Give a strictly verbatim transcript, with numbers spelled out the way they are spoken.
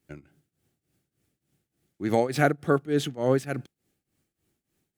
We've always had a purpose. We've always had a